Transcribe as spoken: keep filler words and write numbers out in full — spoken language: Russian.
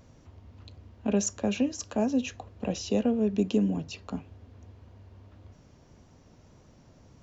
расскажи сказочку про серого бегемотика